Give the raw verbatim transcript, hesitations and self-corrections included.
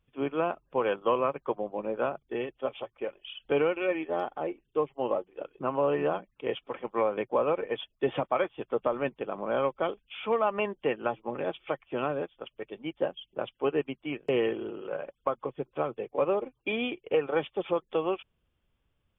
sustituirla por el dólar como moneda de transacciones. Pero en realidad hay dos modalidades. Una modalidad que es, por ejemplo, la de Ecuador, es desaparece totalmente la moneda local, solamente las monedas fraccionadas, las pequeñitas, las puede emitir el Banco Central de Ecuador y el resto son todos